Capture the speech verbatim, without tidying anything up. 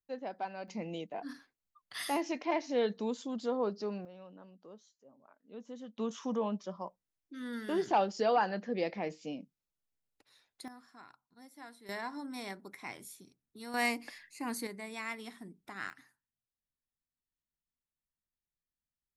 这才搬到城里的。但是开始读书之后就没有那么多时间玩，尤其是读初中之后，就是嗯，小学玩的特别开心。真好。我小学后面也不开心，因为上学的压力很大。